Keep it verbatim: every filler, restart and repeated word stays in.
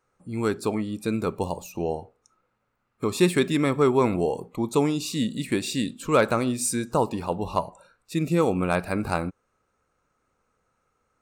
因为中医真的不好说。有些学弟妹会问我，读中医系、医学系出来当医师到底好不好？今天我们来谈谈。